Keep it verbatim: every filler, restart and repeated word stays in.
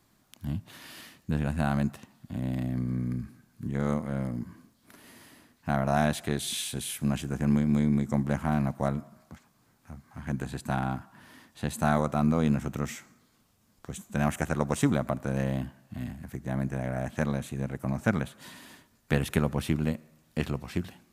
¿eh? Desgraciadamente. Eh, yo, eh, la verdad es que es, es una situación muy, muy, muy compleja en la cual pues, la gente se está, se está agotando y nosotros pues, tenemos que hacer lo posible, aparte de, eh, efectivamente, de agradecerles y de reconocerles. Pero es que lo posible es lo posible.